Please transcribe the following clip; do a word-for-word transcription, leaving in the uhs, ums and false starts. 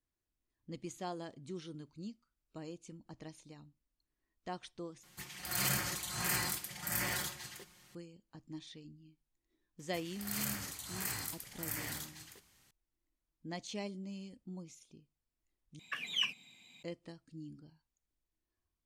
Написала дюжину книг по этим отраслям. Так что отношения взаимные и откровенные. Начальные мысли. Это книга.